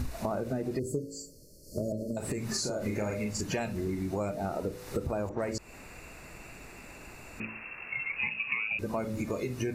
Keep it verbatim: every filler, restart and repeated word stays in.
might have made a difference. Um, I think certainly going into January we weren't out of the, the playoff race. The moment he got injured,